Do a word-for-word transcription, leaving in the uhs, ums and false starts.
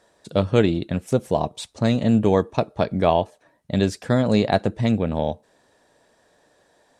a hoodie and flip-flops playing indoor putt-putt golf and is currently at the Penguin Hole.